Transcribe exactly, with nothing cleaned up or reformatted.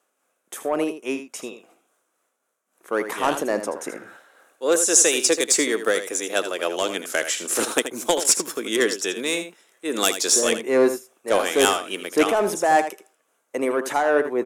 twenty eighteen for a continental team. Well, let's just say he took a two-year break because he had like a lung infection for like multiple years, didn't he? He didn't like just like it was, go yeah, hang so, out and eat McDonald's. So he comes back and he retired with